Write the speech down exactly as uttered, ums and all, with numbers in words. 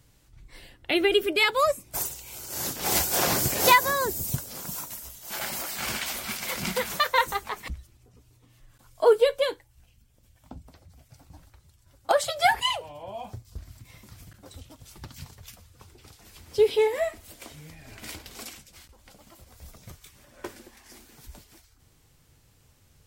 Are you ready for Devils? Devils! Oh, Duk Duk! Oh, she's duking! Aww. Do you hear her? Yeah.